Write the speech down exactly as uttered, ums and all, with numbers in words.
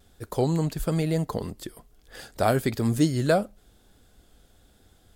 kom de till familjen Kontio. Där fick de vila